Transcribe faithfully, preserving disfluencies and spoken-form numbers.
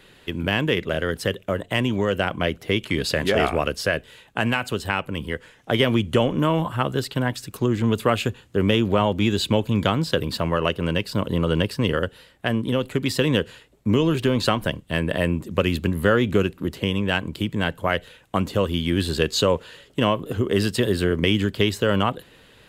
mandate letter, it said, or anywhere that might take you, essentially, yeah. is what it said. And that's what's happening here. Again, we don't know how this connects to collusion with Russia. There may well be the smoking gun sitting somewhere, like in the Nixon, you know, the Nixon era. And, you know, it could be sitting there. Mueller's doing something, and, and but he's been very good at retaining that and keeping that quiet until he uses it. So, you know, who, is it is there a major case there or not?